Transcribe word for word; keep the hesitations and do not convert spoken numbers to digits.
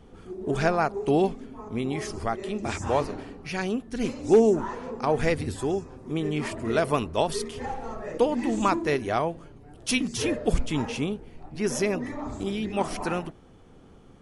O relator, ministro Joaquim Barbosa, já entregou ao revisor, ministro Lewandowski, todo o material, tintim por tintim, dizendo e mostrando